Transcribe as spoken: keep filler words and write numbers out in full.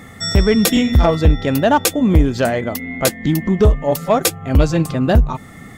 Seventeen thousand के अंदर आपको मिल जाएगा। But due to the offer Amazon के अंदर